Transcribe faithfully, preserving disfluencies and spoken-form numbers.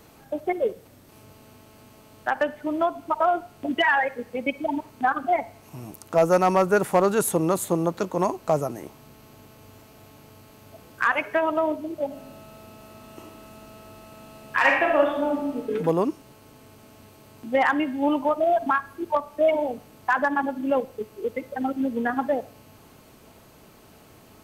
কাজা নামাজের ফরজের সুন্নত, সুন্নতের কোনো কাজা নেই। আরেকটা হলো আরেকটা প্রশ্ন বলুন, যে আমি ভুল করে মাসি করতে কাজা নামাজগুলো উঠতেছি, এটা কি আমার কোনো গুনাহ হবে?